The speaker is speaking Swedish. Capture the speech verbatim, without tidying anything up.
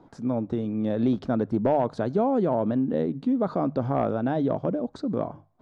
någonting liknande tillbaka. Så här, ja, ja, men eh, gud vad skönt att höra. Nej, jag har det också bra.